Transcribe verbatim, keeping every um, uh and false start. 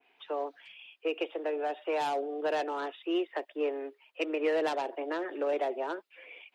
hecho eh, que Senda Viva sea un gran oasis aquí en, en medio de la Bardena, lo era ya.